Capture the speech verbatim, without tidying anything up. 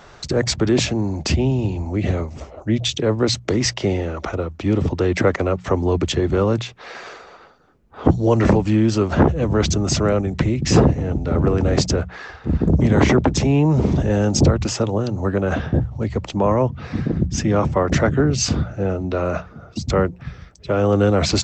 Expedition team, we have reached Everest Base Camp. Had a beautiful day trekking up from Lobuche Village. Wonderful views of Everest and the surrounding peaks, and uh, really nice to meet our Sherpa team and start to settle in. We're gonna wake up tomorrow, see off our trekkers, and uh, start dialing in our system.